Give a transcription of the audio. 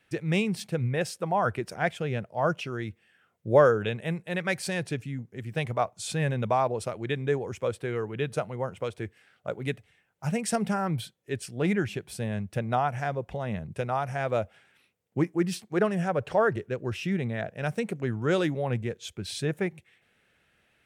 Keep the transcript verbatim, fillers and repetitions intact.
It means to miss the mark. It's actually an archery word. And, and, and it makes sense if you, if you think about sin in the Bible. It's like we didn't do what we're supposed to, or we did something we weren't supposed to. Like we get, I think sometimes it's leadership sin to not have a plan, to not have a, we, we just, we don't even have a target that we're shooting at. And I think if we really want to get specific,